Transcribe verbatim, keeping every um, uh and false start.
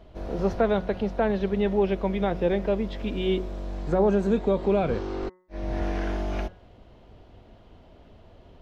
zostawiam w takim stanie, żeby nie było, że kombinacja. Rękawiczki i założę zwykłe okulary.